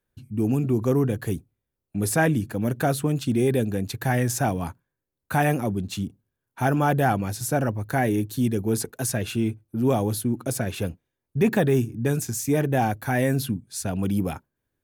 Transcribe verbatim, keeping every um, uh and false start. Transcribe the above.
domin dogaro da kai, misali kamar kasuwanci da ya danganci kayan sawa, kayan abinci, har ma da masu sarrafa kayayyaki daga wasu ƙasashe zuwa wasu ƙasashen, duka dai don su siyar da kayansu su samu riba.